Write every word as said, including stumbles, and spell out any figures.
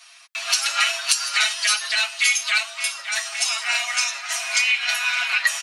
จับจับจริงจับพวกเราเรา